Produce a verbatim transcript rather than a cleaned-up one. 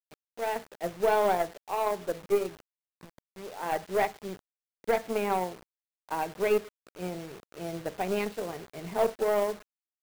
press, as well as all the big uh, direct direct mail uh, greats in in the financial and, and health world.